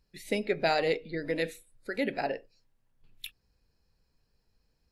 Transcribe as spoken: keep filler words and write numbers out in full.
think about it, you're going to forget about it.